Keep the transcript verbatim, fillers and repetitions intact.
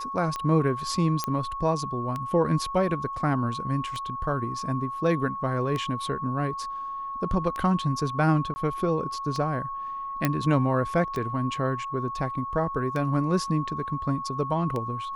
last motive seems the most plausible one, for in spite of the clamors of interested parties and the flagrant violation of certain rights, the public conscience is bound to fulfill its desire, and is no more affected when charged with attacking property than when listening to the complaints of the bondholders.